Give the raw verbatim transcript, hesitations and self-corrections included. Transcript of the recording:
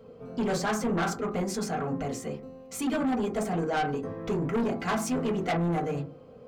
y los hace más propensos a romperse. Siga una dieta saludable que incluya calcio y vitamina D.